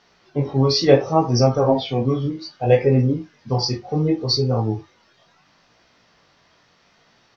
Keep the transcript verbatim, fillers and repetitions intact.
On trouve aussi la trace des interventions d'Ozout à l'Académie dans ses premiers procès-verbaux.